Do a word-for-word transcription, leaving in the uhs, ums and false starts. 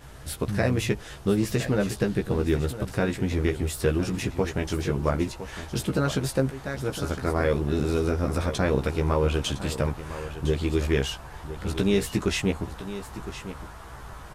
Spotkajmy się, no jesteśmy na występie komediowym, spotkaliśmy się w jakimś celu, żeby się pośmiać, żeby się bawić. Zresztą te nasze występy i tak zawsze zakrawają, zahaczają o takie małe rzeczy gdzieś tam do jakiegoś, wiesz, że to nie jest tylko śmiechu, to nie jest tylko śmiechu.